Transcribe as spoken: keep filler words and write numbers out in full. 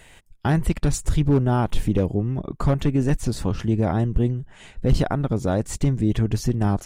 Einzig das Tribunat wiederum konnte Gesetzesvorschläge einbringen, welche andererseits dem Veto des Senats